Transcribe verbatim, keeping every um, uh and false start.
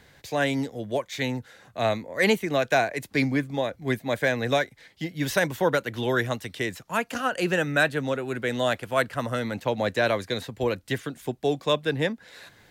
playing or watching um, or anything like that, it's been with my with my family. Like you, you were saying before about the Glory Hunter kids. I can't even imagine what it would have been like if I'd come home and told my dad I was going to support a different football club than him.